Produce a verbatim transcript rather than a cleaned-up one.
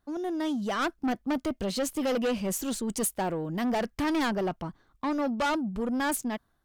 ಅವನನ್ನ ಯಾಕ್ ಮತ್ಮತ್ತೆ ಪ್ರಶಸ್ತಿಗಳ್ಗೆ ಹೆಸ್ರು ಸೂಚಿಸ್ತಾರೋ ನಂಗ್ ಅರ್ಥನೇ ಆಗಲ್ಲಪ್ಪ. ಅವ್ನೊಬ್ಬ ಬುರ್ನಾಸ್ ನಟ.